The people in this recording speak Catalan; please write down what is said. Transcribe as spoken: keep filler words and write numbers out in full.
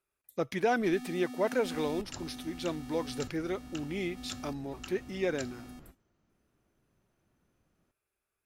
La piràmide tenia quatre esglaons construïts amb blocs de pedra units amb morter i arena.